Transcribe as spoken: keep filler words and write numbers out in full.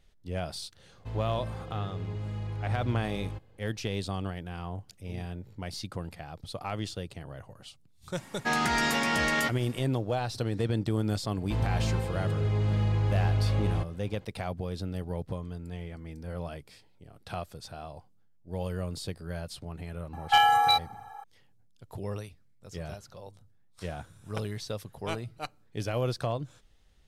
Yes. Well, um, I have my Air J's on right now and my Seacorn cap. So obviously I can't ride horse. I mean, in the West, I mean, they've been doing this on wheat pasture forever. That, you know, they get the cowboys and they rope them and they, I mean, they're like, you know, tough as hell. Roll your own cigarettes, one-handed on horseback, right? A Corley. That's yeah. what that's called. Yeah. Roll yourself a Corley. Is that what it's called?